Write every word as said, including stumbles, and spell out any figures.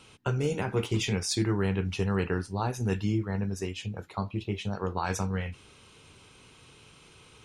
A main application of pseudorandom generators lies in the de-randomization of computation that relies on random.